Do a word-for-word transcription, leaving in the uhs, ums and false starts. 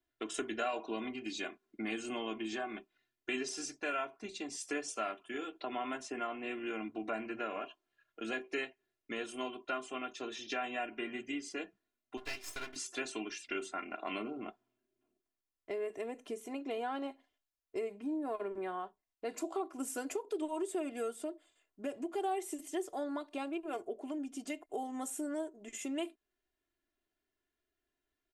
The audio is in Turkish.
Yoksa bir daha okula mı gideceğim? Mezun olabileceğim mi? Belirsizlikler arttığı için stres de artıyor. Tamamen seni anlayabiliyorum. Bu bende de var. Özellikle mezun olduktan sonra çalışacağın yer belli değilse bu da ekstra bir stres oluşturuyor sende. Anladın mı? Evet, evet, kesinlikle yani e, bilmiyorum ya. Ya çok haklısın. Çok da doğru söylüyorsun. Ve bu kadar stres olmak yani bilmiyorum okulun bitecek olmasını düşünmek